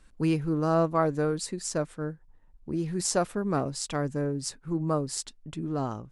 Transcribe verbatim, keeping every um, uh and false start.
We who love are those who suffer. We who suffer most are those who most do love.